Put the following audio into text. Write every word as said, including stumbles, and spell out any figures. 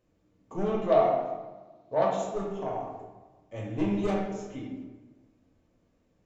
Gould Drive, Rochester Park, and Lindy Up the Street.